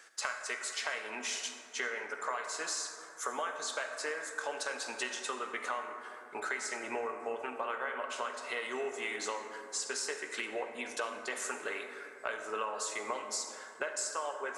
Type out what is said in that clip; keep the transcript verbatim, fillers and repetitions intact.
Tactics changed during the crisis. From my perspective, content and digital have become increasingly more important, but I'd very much like to hear your views on specifically what you've done differently over the last few months. Let's start with